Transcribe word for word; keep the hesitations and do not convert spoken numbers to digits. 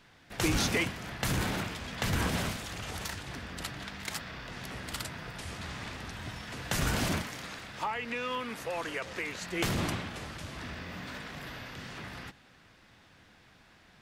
Escape. High noon for you, beastie.